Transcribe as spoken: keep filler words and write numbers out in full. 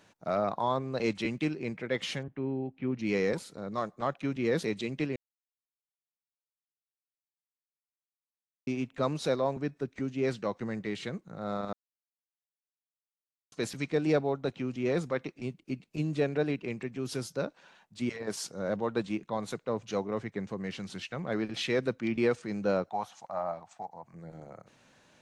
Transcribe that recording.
uh, on a gentle introduction to Q G I S, uh, not, not Q G I S, a gentle it comes along with the Q G I S documentation, uh, specifically about the Q G I S, but it, it in general it introduces the G I S, uh, about the G concept of geographic information system. I will share the P D F in the course uh, for, uh,